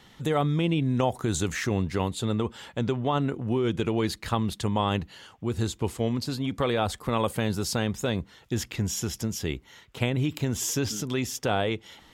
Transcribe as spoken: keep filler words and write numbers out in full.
There are many knockers of Shaun Johnson, and the and the one word that always comes to mind with his performances, and you probably ask Cronulla fans the same thing, is consistency. Can he consistently stay